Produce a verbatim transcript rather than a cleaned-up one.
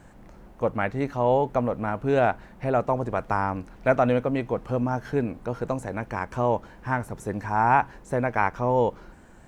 กฎหมายที่เขากำหนดมาเพื่อให้เราต้องปฏิบัติตามและตอนนี้มันก็มีกฎเพิ่มมากขึ้นก็คือต้องใส่หน้ากากเข้าห้างสรรพสินค้าใส่หน้ากากเข้า